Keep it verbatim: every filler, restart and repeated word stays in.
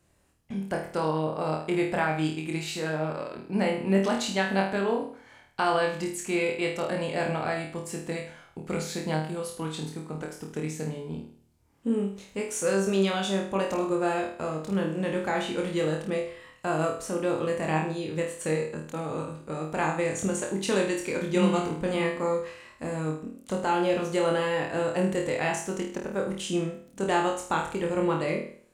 tak to uh, i vypráví, i když uh, ne, netlačí nějak na pilu, ale vždycky je to Annie Ernaux a její pocity uprostřed nějakého společenského kontextu, který se mění. Hmm. Jak jsi zmínila, že politologové uh, to nedokáží oddělit, my uh, pseudoliterární vědci to uh, právě jsme se učili vždycky oddělovat hmm. úplně jako uh, totálně rozdělené uh, entity a já si to teď teprve učím to dávat zpátky dohromady